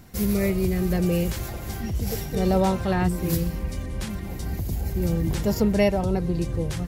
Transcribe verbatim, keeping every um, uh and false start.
Si Merly ng damit. Dalawang klase. Yun. Ito sombrero ang nabili ko.